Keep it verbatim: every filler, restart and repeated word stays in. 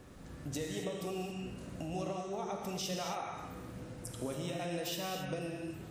جريمة مروعة شنعاء، وهي أن شابا